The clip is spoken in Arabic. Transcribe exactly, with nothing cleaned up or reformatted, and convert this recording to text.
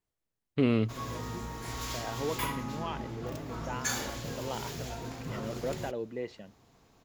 امم. ماشي. فهو كان من النوع اللي لازم الدعم عشان يطلع احسن ما فيه، يعني لو اتفرجت على وبلاش يعني.